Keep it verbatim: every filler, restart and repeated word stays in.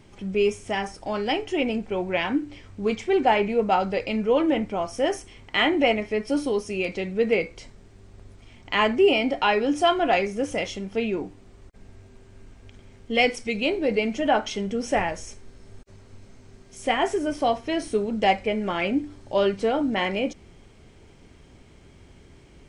based SaaS online training program, which will guide you about the enrollment process and benefits associated with it. At the end, I will summarize the session for you. Let's begin with Introduction to SaaS. SaaS is a software suite that can mine, alter, manage,